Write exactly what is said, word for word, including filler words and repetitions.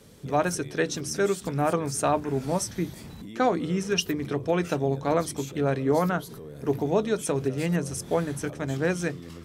dvadeset trećem Sveruskom narodnom saboru u Moskvi, kao i izveštaj mitropolita Volokolamskog Ilariona, rukovodioca Odeljenja za spoljne crkvene veze